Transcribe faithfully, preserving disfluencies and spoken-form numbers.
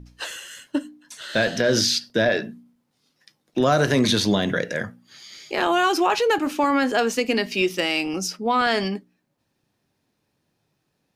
that does that. A lot of things just aligned right there. Yeah, when I was watching that performance, I was thinking a few things. One,